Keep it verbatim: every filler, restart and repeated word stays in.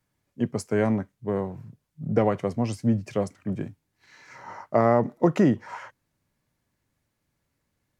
и постоянно как бы давать возможность видеть разных людей. А, окей.